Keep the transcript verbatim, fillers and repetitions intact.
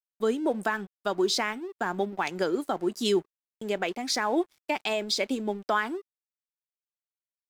với môn văn vào buổi sáng và môn ngoại ngữ vào buổi chiều. Ngày bảy tháng sáu, các em sẽ thi môn toán.